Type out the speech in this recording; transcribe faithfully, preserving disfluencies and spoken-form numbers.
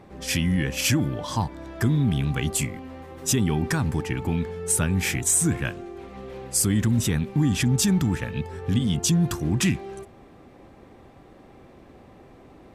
十一月十五号更名为举，现有干部职工三十四人。绥中县卫生监督人励精图治。